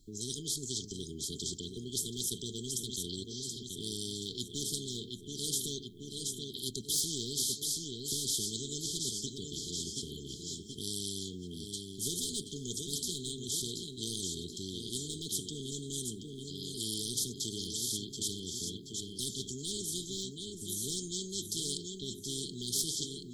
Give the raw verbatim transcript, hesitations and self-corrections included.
Δεν είχαμε συνηθίσει πολύ με φέτος. Ακόμα και στα μάτια τα οποία δεν ήμασταν καλοί, υπήρχαν υπεξίες θέσεων, εδώ δεν είχαμε τίποτα. Βέβαια να πούμε ότι αυτό ανάμεσα οι άλλοι, ότι είναι ένα μάτσο που ναι μεν η Arsenal κυριαρχεί και ζητάει, από την άλλη βέβαια δεν είναι και ότι μας έχει